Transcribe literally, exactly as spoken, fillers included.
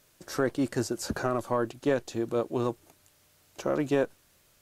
tricky because it's kind of hard to get to, but we'll try to get